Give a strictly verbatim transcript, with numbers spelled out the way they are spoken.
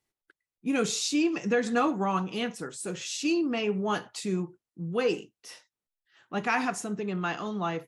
you know, she, there's no wrong answer. So she may want to wait. Like I have something in my own life